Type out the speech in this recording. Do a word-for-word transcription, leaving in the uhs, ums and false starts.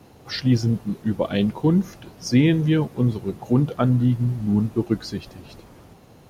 abschließenden Übereinkunft sehen wir unsere Grundanliegen nun berücksichtigt.